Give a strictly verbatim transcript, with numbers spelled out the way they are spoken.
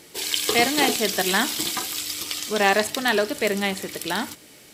பெருங்காயம் சேர்த்துடலாம். ஒரு அரை ஸ்பூன் அளவுக்கு பெருங்காயம் சேர்த்துக்கலாம்.